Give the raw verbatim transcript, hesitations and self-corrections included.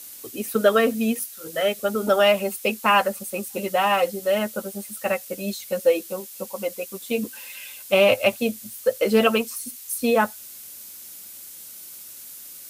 isso não é visto, né? Quando não é respeitada essa sensibilidade, né? Todas essas características aí que eu, que eu comentei contigo, é, é que geralmente se, se a